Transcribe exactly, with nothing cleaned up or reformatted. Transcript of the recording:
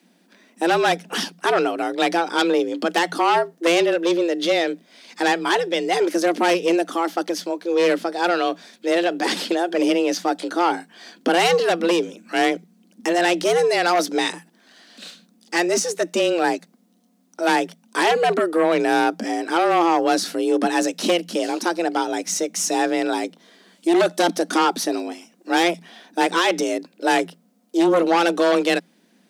And I'm like, I don't know, dog. Like, I, I'm leaving. But that car, they ended up leaving the gym. And I might have been them because they were probably in the car fucking smoking weed or fucking, I don't know. They ended up backing up and hitting his fucking car. But I ended up leaving, right? And then I get in there and I was mad. And this is the thing, like, like, I remember growing up, and I don't know how it was for you, but as a kid, kid, I'm talking about like six, seven, like, you looked up to cops in a way, right? Like, I did. Like, you would want to go and get a